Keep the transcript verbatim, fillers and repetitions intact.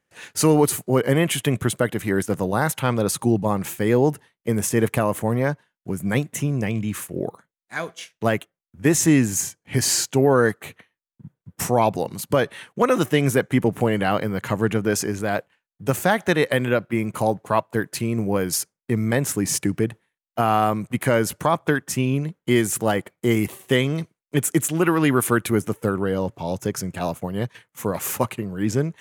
So what's what, an interesting perspective here is that the last time that a school bond failed in the state of California was nineteen ninety-four. Ouch. Like, this is historic problems. But one of the things that people pointed out in the coverage of this is that the fact that it ended up being called Prop thirteen was immensely stupid, um, because Prop thirteen is like a thing. It's it's literally referred to as the third rail of politics in California for a fucking reason.